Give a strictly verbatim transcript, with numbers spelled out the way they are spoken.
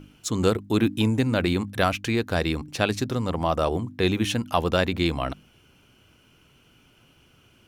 സുന്ദർ ഒരു ഇന്ത്യൻ നടിയും രാഷ്ട്രീയക്കാരിയും ചലച്ചിത്ര നിർമ്മാതാവും ടെലിവിഷൻ അവതാരകയുമാണ്.